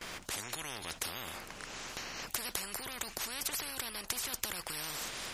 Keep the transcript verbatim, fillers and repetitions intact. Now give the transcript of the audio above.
뱅구로 같아. 그게 뱅구로로 구해주세요라는 뜻이었더라고요.